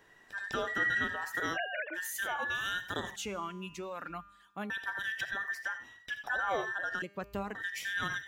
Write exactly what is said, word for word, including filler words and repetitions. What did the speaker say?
Prodotto delle nostre missioni. C'è ogni giorno, ogni pomeriggio questa piccola ora alle quattordici ore.